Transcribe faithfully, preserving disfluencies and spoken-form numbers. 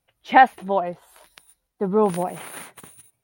Chest voice. The real voice.